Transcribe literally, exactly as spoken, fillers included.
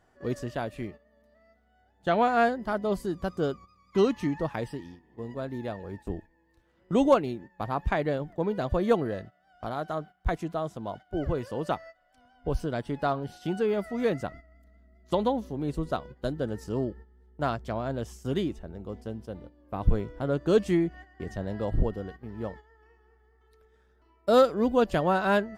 维持下去。蒋万安他都是他的格局都还是以文官力量为主。如果你把他派任，国民党会用人，把他当派去当什么部会首长，或是来去当行政院副院长、总统府秘书长等等的职务，那蒋万安的实力才能够真正的发挥，他的格局也才能够获得了运用。而如果蒋万安